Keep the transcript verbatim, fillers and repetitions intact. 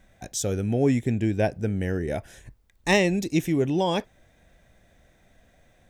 So the more you can do that, the merrier. And if you would like,